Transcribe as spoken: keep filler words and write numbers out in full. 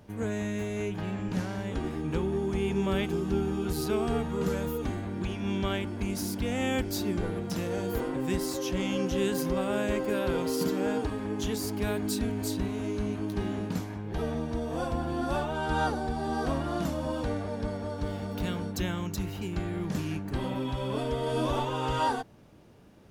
praying I know we might lose our breath, we might be scared to death. This change is like a step, just got to take it. Count down to here we go.